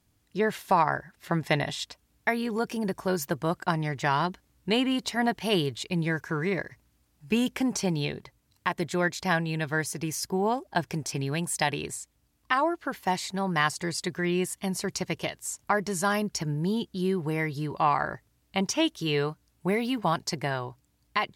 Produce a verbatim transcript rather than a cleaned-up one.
You're far from finished. Are you looking to close the book on your job? Maybe turn a page in your career? Be continued at the Georgetown University School of Continuing Studies. Our professional master's degrees and certificates are designed to meet you where you are and take you where you want to go. At